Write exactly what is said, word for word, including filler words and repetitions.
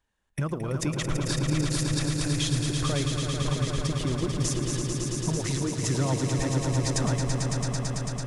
In other words, each person yields to the temptation to prey upon his particular weaknesses, and what his weaknesses are will depend upon his type.